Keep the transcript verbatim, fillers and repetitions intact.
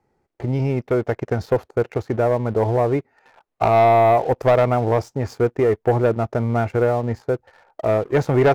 knihy, to je taký ten software, čo si dávame do hlavy a otvára nám vlastne svety aj pohľad na ten náš reálny svet. Ja som